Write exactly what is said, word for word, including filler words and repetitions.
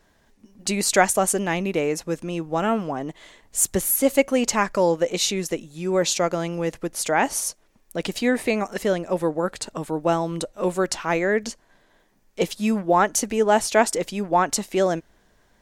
do Stress Less in ninety days with me one-on-one, specifically tackle the issues that you are struggling with with stress. Like if you're feeling, feeling overworked, overwhelmed, overtired, if you want to be less stressed, if you want to feel,